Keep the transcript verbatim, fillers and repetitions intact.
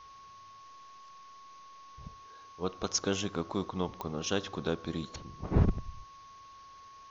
Вот подскажи, какую кнопку нажать, куда перейти?